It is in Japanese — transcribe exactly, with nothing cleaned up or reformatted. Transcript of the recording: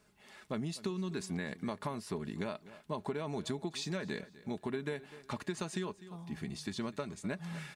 まあ、民主党のですね、まあ、菅総理が、まあ、これはもう上告しないで、もうこれで確定させようというふうにしてしまったんですね。